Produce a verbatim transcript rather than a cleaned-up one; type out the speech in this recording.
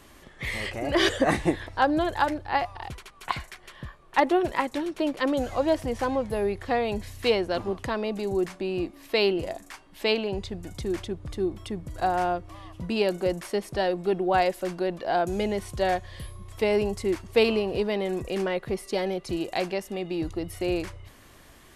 Okay. No, I'm not. I'm. I, I. I don't. I don't think. I mean, obviously, some of the recurring fears that would come maybe would be failure, failing to to to to to uh, be a good sister, a good wife, a good uh, minister, failing to failing even in in my Christianity. I guess maybe you could say